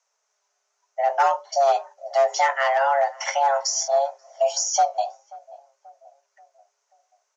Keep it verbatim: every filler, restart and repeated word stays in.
Le banquier devient alors le créancier du cédé.